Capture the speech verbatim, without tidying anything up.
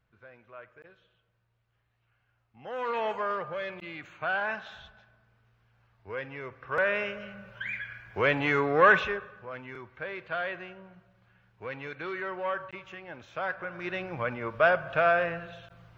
things like this. Moreover, when ye fast, when you pray, when you worship, when you pay tithing, when you do your word teaching and sacrament meeting, when you baptize,